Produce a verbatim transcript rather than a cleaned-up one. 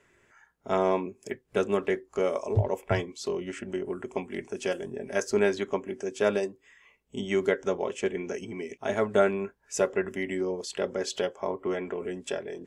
Um, it does not take uh, a lot of time, so you should be able to complete the challenge, and as soon as you complete the challenge you get the voucher in the email. I have done separate video step by step how to enroll in challenge,